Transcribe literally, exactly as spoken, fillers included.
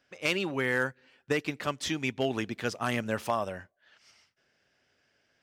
anywhere they can come to me boldly because I am their Father.